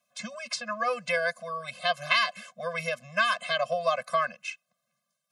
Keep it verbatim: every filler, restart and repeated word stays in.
Two weeks in a row, Derek, where we have had, where we have not had a whole lot of carnage.